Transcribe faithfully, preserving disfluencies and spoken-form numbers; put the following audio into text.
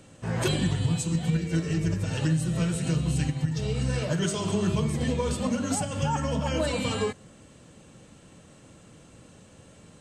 Anybody wants to commit their eighth and evidence and find us a gospel singing preacher. Address all Corey Punks, P O Box one hundred South London, Ohio.